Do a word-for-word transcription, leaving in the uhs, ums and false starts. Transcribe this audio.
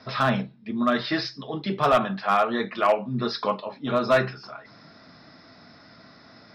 Parteien, die Monarchisten und die Parlamentarier glauben, dass Gott auf ihrer Seite sei.